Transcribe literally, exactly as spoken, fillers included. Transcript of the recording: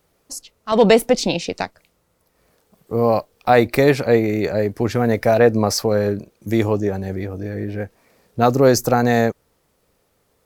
Alebo bezpečnejšie tak? Aj cash, aj, aj používanie kariet má svoje výhody a nevýhody. Že na druhej strane